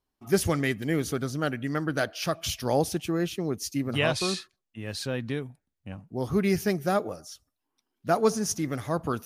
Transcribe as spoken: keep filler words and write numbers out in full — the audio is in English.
this one made the news, so it doesn't matter. Do you remember that Chuck Stroll situation with Stephen yes. Harper? Yes, I do. Yeah. Well, who do you think that was? That wasn't Stephen Harper